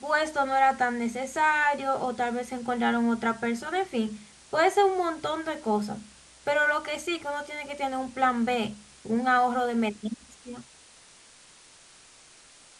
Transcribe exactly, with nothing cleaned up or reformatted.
puesto no era tan necesario o tal vez encontraron otra persona, en fin, puede ser un montón de cosas. Pero lo que sí que uno tiene que tener un plan B, un ahorro de emergencia.